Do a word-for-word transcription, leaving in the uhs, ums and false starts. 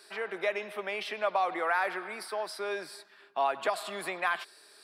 To get information about your Azure resources, uh, just using natural